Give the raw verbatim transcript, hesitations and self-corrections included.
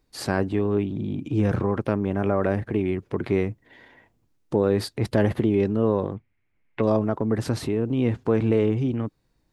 ensayo y, y error también a la hora de escribir, porque puedes estar escribiendo toda una conversación y después lees y no